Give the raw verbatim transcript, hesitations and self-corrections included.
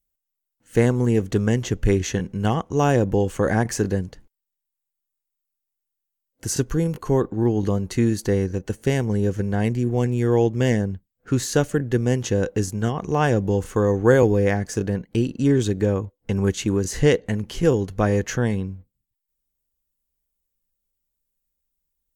Family of dementia patient not liable for accident. The Supreme Court ruled on Tuesday that the family of a ninety-one-year-old man who suffered dementia is not liable for a railway accident eight years ago in which he was hit and killed by a train.